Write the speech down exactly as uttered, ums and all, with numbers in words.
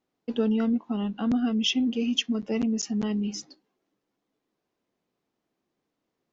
دنیا میکنن، اما همیشه میگه هیچ مادری مثل من نیست.